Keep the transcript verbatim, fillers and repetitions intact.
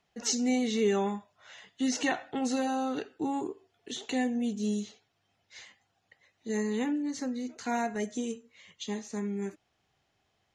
Matinée géant jusqu'à onze heures ou jusqu'à midi. J'aime le samedi travailler, ça me